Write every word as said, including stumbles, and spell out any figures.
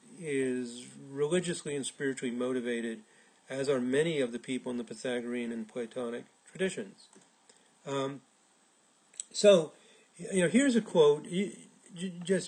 is religiously and spiritually motivated, as are many of the people in the Pythagorean and Platonic traditions. Um, so, you know, here's a quote, you, you just